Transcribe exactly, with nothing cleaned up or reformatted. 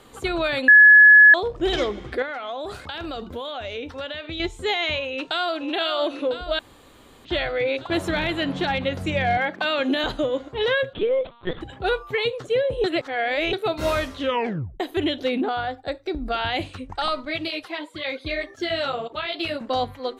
You're wearing little girl. I'm a boy. Whatever you say. Oh no. Oh, no. Cherry, Miss Reisenshine is here. Oh no. Hello, kid. What brings you here? Hurry for more joy. Definitely not. Okay, bye. Oh, Brittany and Cassie are here too. Why do you both look